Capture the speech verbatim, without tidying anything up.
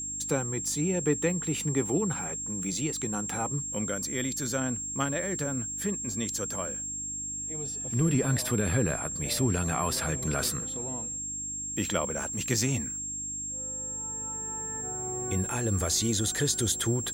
mit sehr bedenklichen Gewohnheiten, wie Sie es genannt haben? Um ganz ehrlich zu sein, meine Eltern finden es nicht so toll. Nur die Angst vor der Hölle hat mich so lange aushalten lassen. Ich glaube, er hat mich gesehen. In allem, was Jesus Christus tut,